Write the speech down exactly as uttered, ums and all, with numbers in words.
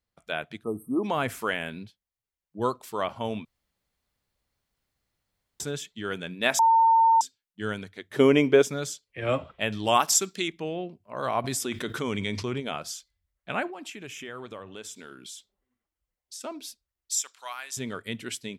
that, because you, my friend, work for a home business. You're in the nest, you're in the cocooning business. Yeah. And lots of people are obviously cocooning, including us. And I want you to share with our listeners some surprising or interesting